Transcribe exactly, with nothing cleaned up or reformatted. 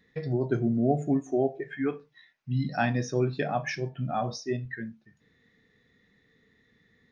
wurde humorvoll vorgeführt, wie eine solche Abschottung aussehen könnte.